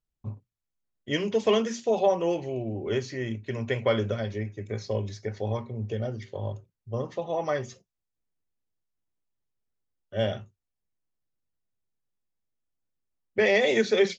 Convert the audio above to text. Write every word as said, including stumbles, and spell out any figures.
E eu não tô falando desse forró novo, esse que não tem qualidade aí, que o pessoal diz que é forró, que não tem nada de forró. Vamos forró mais. É. Bem, é isso. Eu